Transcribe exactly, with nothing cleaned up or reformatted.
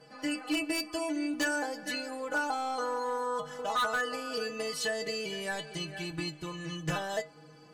की भी तुम धज उड़ाओ, तालीम शरीयत की भी तुम धज